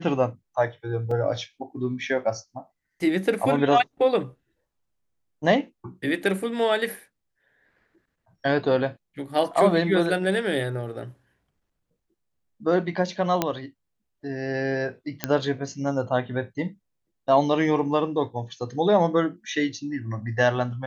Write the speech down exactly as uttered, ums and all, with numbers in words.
Twitter'dan takip ediyorum. Böyle açıp okuduğum bir şey yok aslında. Twitter full Ama biraz muhalif oğlum. ne? Twitter full muhalif. Evet öyle. Çok halk Ama çok iyi benim böyle gözlemlenemiyor yani oradan. böyle birkaç kanal var. Ee, iktidar cephesinden de takip ettiğim. Ya onların yorumlarını da okuma fırsatım oluyor ama böyle bir şey için değil bunu. Bir değerlendirme